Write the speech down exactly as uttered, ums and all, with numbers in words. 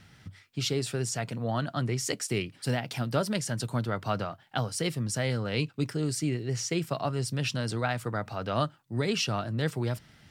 He shaves for the second one on day sixty. So that count does make sense according to Bar Pada. Elo Seifim Sayele, we clearly see that the Seifa of this Mishnah is arrived for Bar Pada, Reisha, and therefore we have